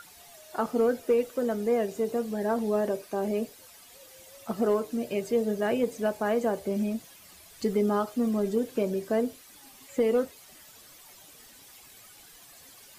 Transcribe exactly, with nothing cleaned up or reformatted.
अखरोट पेट को लंबे अरसे तक भरा हुआ रखता है। अखरोट में ऐसे ग़िज़ाई अज्जा पाए जाते हैं जो दिमाग में मौजूद केमिकल सेरो